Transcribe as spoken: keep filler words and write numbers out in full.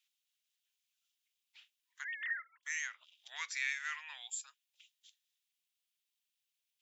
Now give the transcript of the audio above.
Привет, вот я и вернулся.